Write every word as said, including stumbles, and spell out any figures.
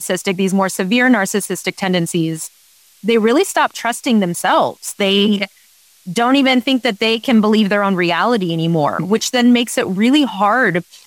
narcissistic, these more severe narcissistic tendencies, they really stop trusting themselves. They don't even think that they can believe their own reality anymore, which then makes it really hard